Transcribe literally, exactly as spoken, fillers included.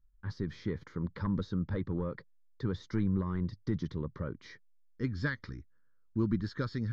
Massive shift from cumbersome paperwork to a streamlined digital approach. Exactly. We'll be discussing